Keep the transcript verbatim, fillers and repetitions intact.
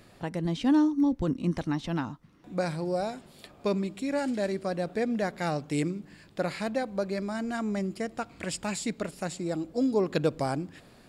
olahraga nasional maupun internasional. Bahwa pemikiran daripada Pemda Kaltim terhadap bagaimana mencetak prestasi-prestasi yang unggul ke depan